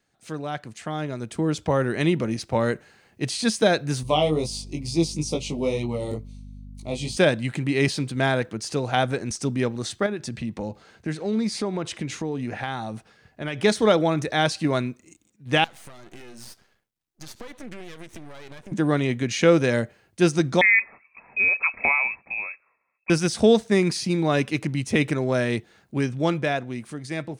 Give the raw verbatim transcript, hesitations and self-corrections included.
for lack of trying on the tour's part or anybody's part. It's just that this virus exists in such a way where, as you said, you can be asymptomatic but still have it and still be able to spread it to people. There's only so much control you have. And I guess what I wanted to ask you on that front is, despite them doing everything right, and I think they're running a good show there, does the golf, does this whole thing seem like it could be taken away with one bad week? For example,